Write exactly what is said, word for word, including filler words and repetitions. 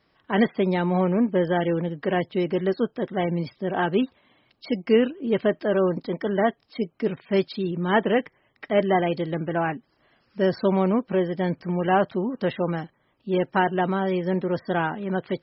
አነስተኛ መሆኑን በዛሬው ንግግራቸው የገለጹት ጠቅላይ ሚኒስትር አብይ ችግር የፈጠረውን ጭንቅላት ችግር ፈቺ ማድረግ ቀላል አይደለም ብለዋል። በሰሞኑ ፕሬዚዳንት ሙላቱ ተሾመ የፓርላማ የዘንድሮ ስራ የመክፈቻ